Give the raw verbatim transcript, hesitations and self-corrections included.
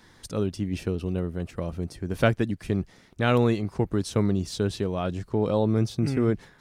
other T V shows will never venture off into. The fact that you can not only incorporate so many sociological elements into mm. it,